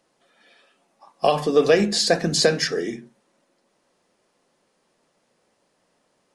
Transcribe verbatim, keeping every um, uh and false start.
After the late second century.